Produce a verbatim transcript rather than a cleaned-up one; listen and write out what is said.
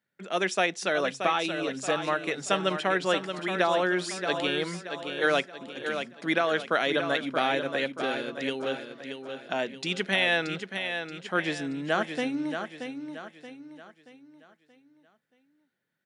Other sites are Other like Buy and like Zen Market, and some of them charge like three dollars a game, or like or like three dollars per item that you buy that they have to deal with. Uh, D Japan charges nothing.